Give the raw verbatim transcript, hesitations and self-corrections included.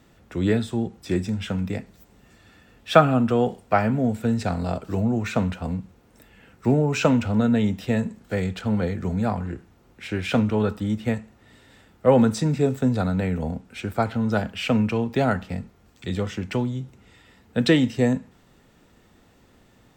主耶稣洁净圣殿。上上周白木分享了融入圣城，融入圣城的那一天被称为荣耀日，是圣周的第一天。而我们今天分享的内容是发生在圣周第二天，也就是周一。那这一天